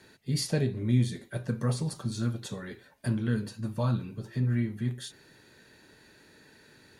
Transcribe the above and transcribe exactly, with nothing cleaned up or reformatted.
He studied music at the Brussels Conservatory and learnt the violin with Henry Wierckx.